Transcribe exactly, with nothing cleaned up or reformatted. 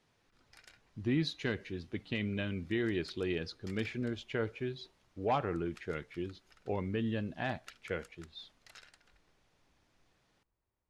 These churches became known variously as Commissioners' Churches, Waterloo Churches, or Million Act Churches.